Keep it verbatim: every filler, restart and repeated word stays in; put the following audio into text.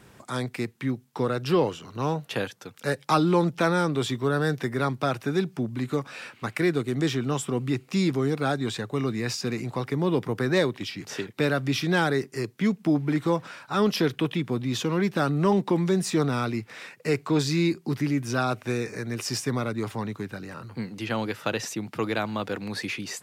anche più coraggioso, no? Certo. Eh, allontanando sicuramente gran parte del pubblico, ma credo che invece il nostro obiettivo in radio sia quello di essere in qualche modo propedeutici, sì, per avvicinare eh, più pubblico a un certo tipo di sonorità non convenzionali e così utilizzate eh, nel sistema radiofonico italiano. Mm, diciamo che faresti un programma per musicisti.